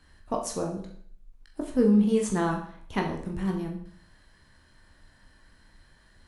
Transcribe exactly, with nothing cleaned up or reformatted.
Cotswold, of whom he is now kennel companion.